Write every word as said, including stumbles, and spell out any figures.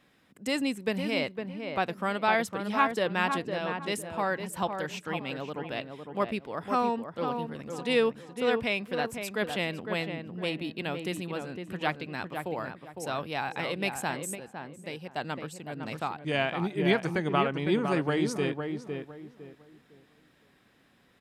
Disney's been Disney's hit, been hit by the coronavirus, by the coronavirus but you have to imagine, though, imagine this part this has helped their streaming a little bit. More people are home, they're looking for things to do, so they're paying for that subscription when maybe, you know, Disney wasn't projecting that before. So, yeah, it makes sense. They hit that number sooner than they thought. Yeah, and you have to think about it. I mean, even if they raised it,